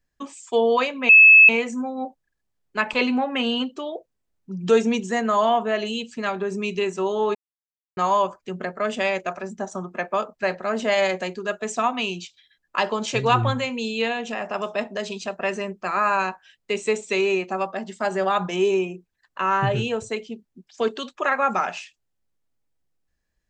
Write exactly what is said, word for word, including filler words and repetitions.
foi mesmo naquele momento, dois mil e dezenove, ali, final de dois mil e dezoito, nove, que tem um pré-projeto, a apresentação do pré- pré-projeto, aí tudo é pessoalmente. Aí quando chegou a Entendi. pandemia, já estava perto da gente apresentar T C C, estava perto de fazer o A B. Aí eu sei que foi tudo por água abaixo.